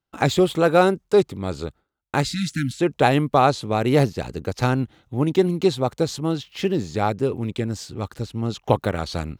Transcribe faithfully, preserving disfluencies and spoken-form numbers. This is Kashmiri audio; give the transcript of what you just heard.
اسہِ اوس لگان تٔتھۍ منٛز اسہِ ٲسۍ تمہِ سۭتۍ ٹایِم پاس واریاہ زیادٕ گژھان ؤنکیٚن کِس وقتس منٛز چھِنہٕ زیادٕ ؤنکیٚن کِس وقتس منٛز کۄکر آسان۔